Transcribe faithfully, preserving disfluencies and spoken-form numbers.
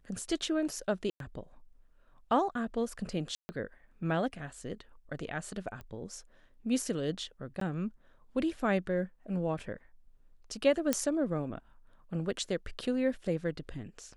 Constituents of the apple. All apples contain sugar, malic acid, or the acid of apples, mucilage, or gum, woody fiber, and water, together with some aroma, on which their peculiar flavor depends.